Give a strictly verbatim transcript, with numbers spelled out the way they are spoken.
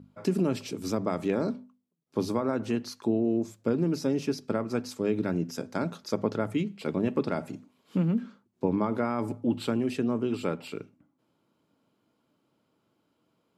Aktywność w zabawie pozwala dziecku w pewnym sensie sprawdzać swoje granice, tak? Co potrafi, czego nie potrafi. Mhm. Pomaga w uczeniu się nowych rzeczy.